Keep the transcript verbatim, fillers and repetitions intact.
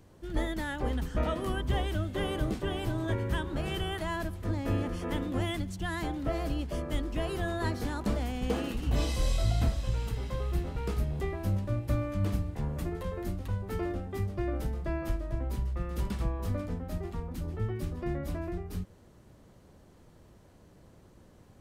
Then I went, oh, dreidel, dreidel, dreidel, I made it out of clay. And when it's dry and ready, then dreidel I shall play.